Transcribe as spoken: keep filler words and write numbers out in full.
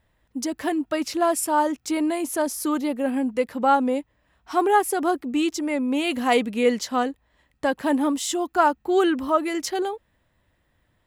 जखन पछिला साल चेन्नईसँ सूर्यग्रहण देखबामे हमरा सभक बीचमे मेघ आबि गेल छल तखन हम शोकाकुल भऽ गेल छलहुँ।